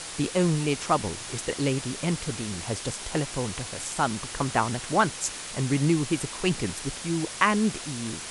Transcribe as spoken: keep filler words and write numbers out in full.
The only trouble is that Lady Enterdean has just telephoned to her son to come down at once and renew his acquaintance with you and Eve.